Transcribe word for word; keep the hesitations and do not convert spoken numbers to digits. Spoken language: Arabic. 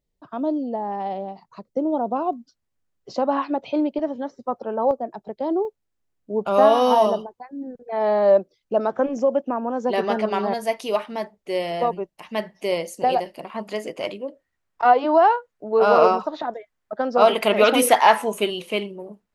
عمل آه، حاجتين ورا بعض شبه احمد حلمي كده في نفس الفتره، اللي هو كان افريكانو، وبتاع اه، لما كان آه، لما كان ظابط مع منى زكي لما كان مع كان منى زكي واحمد آه، ظابط. احمد آه، اسمه لا ايه ده، لا، كان احمد رزق تقريبا. ايوه، و- اه و- اه ومصطفى شعبان، فكان اه، اللي ظابط، كانوا كان بيقعدوا اسمه ايه؟ يسقفوا في الفيلم.